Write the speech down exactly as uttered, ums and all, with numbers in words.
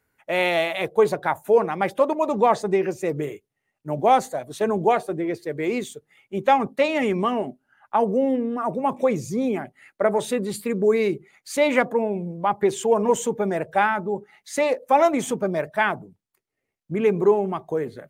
é, é coisa cafona, mas todo mundo gosta de receber. Não gosta? Você não gosta de receber isso? Então, tenha em mão algum, alguma coisinha para você distribuir, seja para uma pessoa no supermercado. Se, falando em supermercado, me lembrou uma coisa.